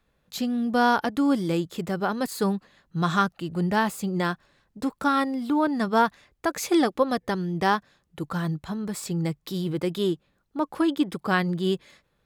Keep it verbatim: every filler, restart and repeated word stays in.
ꯆꯤꯡꯕ ꯑꯗꯨ ꯂꯩꯈꯤꯗꯕ ꯑꯃꯁꯨꯡ ꯃꯍꯥꯛꯀꯤ ꯒꯨꯟꯗꯥꯁꯤꯡꯅ ꯗꯨꯀꯥꯟ ꯂꯣꯟꯅꯕ ꯇꯛꯁꯤꯜꯂꯛꯄ ꯃꯇꯝꯗ ꯗꯨꯀꯥꯟ ꯐꯝꯕꯁꯤꯡꯅ ꯀꯤꯕꯗꯒꯤ ꯃꯈꯣꯏꯒꯤ ꯗꯨꯀꯥꯟꯒꯤ